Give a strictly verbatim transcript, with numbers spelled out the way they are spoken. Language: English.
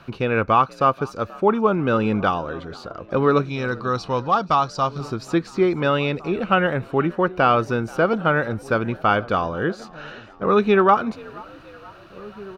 Canada box office of forty-one million dollars or so. And we're looking at a gross worldwide box office of sixty-eight million eight hundred forty-four thousand seven hundred seventy-five dollars. And we're looking at a Rotten